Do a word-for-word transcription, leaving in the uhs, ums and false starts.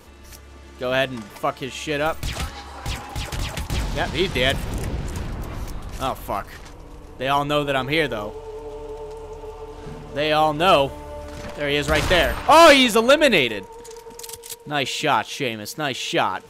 Go ahead and fuck his shit up. Yep, he's dead. Oh, fuck. They all know that I'm here, though. They all know. There he is right there. Oh, he's eliminated. Nice shot, Seamus. Nice shot.